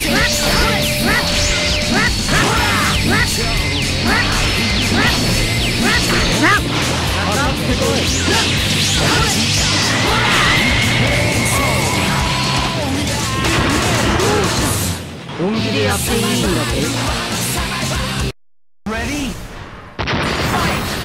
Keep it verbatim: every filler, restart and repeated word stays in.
本気でやっていいんだぜ。